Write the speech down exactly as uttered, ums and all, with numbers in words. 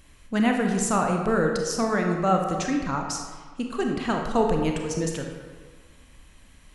Whenever he saw a bird soaring above the treetops, he couldn't help hoping it was Mister